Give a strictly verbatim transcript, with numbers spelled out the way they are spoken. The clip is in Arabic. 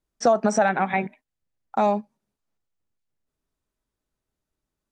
صوت مثلا او حاجه. اه.